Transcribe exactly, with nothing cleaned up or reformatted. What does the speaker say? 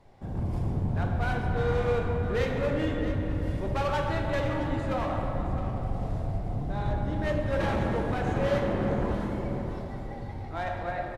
La passe de l'électronique. Faut pas le rater, le caillou qui sort là. On a dix mètres de large pour passer. Ouais, ouais.